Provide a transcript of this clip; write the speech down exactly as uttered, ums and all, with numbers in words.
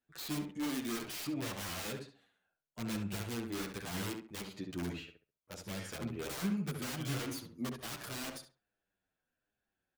gesundürige Schuhmacher halt. Und dann daddeln wir drei Nächte durch. Was meinst du, Andreas? Und dann bewerben wir uns mit Ackrad